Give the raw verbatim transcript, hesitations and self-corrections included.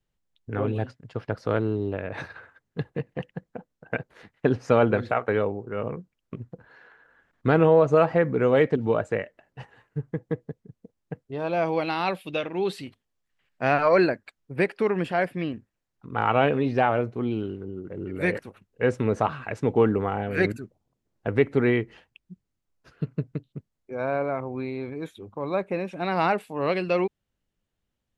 انا اقول قول. لك شوف لك سؤال. السؤال ده مش قول. عارف اجاوبه تمام؟ من هو صاحب رواية البؤساء؟ يا لهوي انا عارفه ده الروسي. هقول لك فيكتور مش عارف مين. مع ماليش دعوة، لازم تقول ال... ال... فيكتور. اسم صح، اسمه كله مع فيكتور. فيكتور ايه؟ يا لهوي اسمه والله كان اسم، انا عارفه الراجل ده روسي.